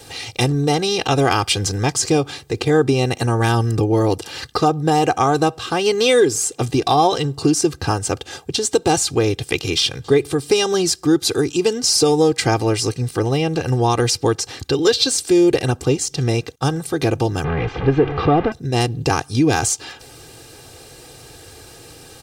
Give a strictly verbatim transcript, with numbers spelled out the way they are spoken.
and many other options in Mexico, the Caribbean, and around the world. Club Med are the pioneers of the all-inclusive concept, which is the best way to vacation. Great for families, groups, or even solo travelers looking for land and water sports, delicious food, and a place to make unforgettable memories. Visit club med dot U S